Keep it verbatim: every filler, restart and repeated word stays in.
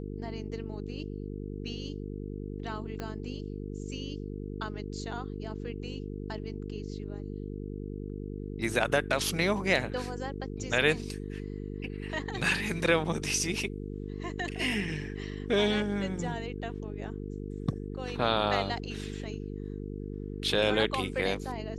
Narendra Modi, B Rahul Gandhi, सी अमित शाह या फिर D Arvind Kejriwal. ये ज्यादा टफ नहीं हो गया? दो हज़ार पच्चीस नरेंद्र नरेंद्र मोदी जी ज्यादा टफ हो गया। कोई नहीं, हाँ, पहला इजी सही। चलो ठीक है,